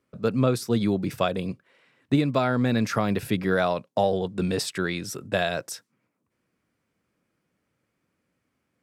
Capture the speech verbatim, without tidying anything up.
But mostly you will be fighting the environment and trying to figure out all of the mysteries that